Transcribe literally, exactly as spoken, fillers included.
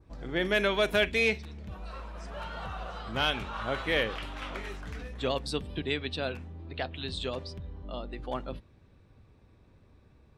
Women over thirty? None. Okay. Jobs of today, which are the capitalist jobs, uh, they want a